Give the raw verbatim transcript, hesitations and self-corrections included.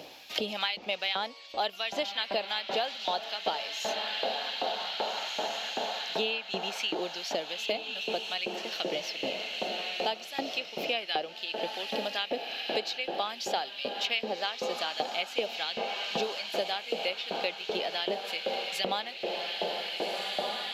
की हिमायत में बयान और वर्जिश ना करना जल्द मौत का बायस। ये बीबीसी उर्दू सर्विस है। नुस्बत मलिक से खबरें सुनिए। पाकिस्तान के खुफिया इदारों की एक रिपोर्ट के मुताबिक पिछले पाँच साल में छः हज़ार से ज़्यादा ऐसे अफराद जो इंसदाद दहशत गर्दी की अदालत से जमानत